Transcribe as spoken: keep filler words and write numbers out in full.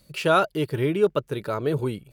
क्षा एक रेडियो पत्रिका में हुई।